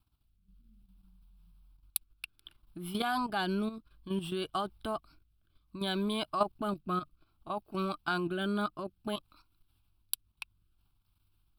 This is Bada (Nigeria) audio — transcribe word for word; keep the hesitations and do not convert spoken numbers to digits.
Vianganu nzue oto, nyamie okpan kpan, okun anglana okpen.